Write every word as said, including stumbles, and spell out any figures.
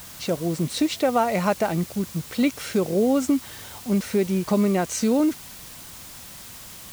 Rosenzüchter war. Er hatte einen guten Blick für Rosen und für die Kombination.